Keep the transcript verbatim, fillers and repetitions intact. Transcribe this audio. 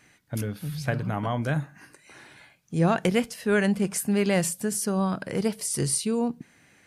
Kan du si litt nærmere om det? Ja, rett før den teksten vi leste, så refses jo